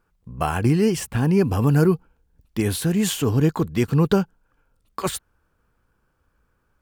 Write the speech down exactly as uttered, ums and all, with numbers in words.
बाढीले स्थानीय भवनहरू त्यसरी सोहोरेको देख्नु त कस्तो